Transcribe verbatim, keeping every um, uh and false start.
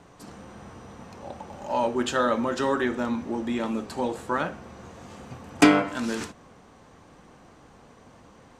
uh, which are a majority of them will be on the twelfth fret, and the